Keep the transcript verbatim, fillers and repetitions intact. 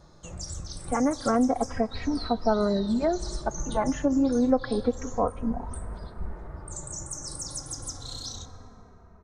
Janet ran the attraction for several years, but eventually relocated to Baltimore.